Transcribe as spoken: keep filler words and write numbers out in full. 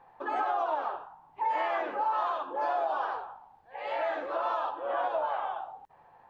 Noah! Hands off Noah! Hands off Noah!